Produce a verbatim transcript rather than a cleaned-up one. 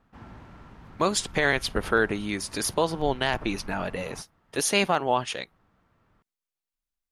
Most parents prefer to use disposable nappies nowadays, to save on washing.